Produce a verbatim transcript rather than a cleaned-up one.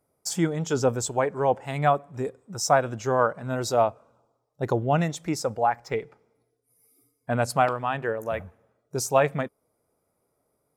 few inches of this white rope hang out the, the side of the drawer, and there's a like a one inch piece of black tape. And that's my reminder, like, this life might